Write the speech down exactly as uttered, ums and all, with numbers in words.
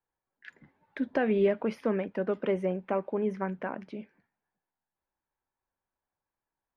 Tuttavia questo metodo presenta alcuni svantaggi.